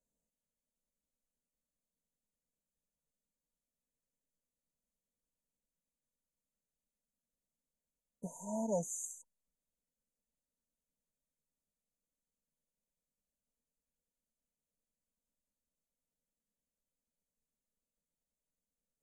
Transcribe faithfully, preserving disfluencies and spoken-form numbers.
Caras.